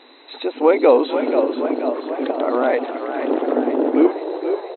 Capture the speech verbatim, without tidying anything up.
It's just the way it goes. All right. All right. All right.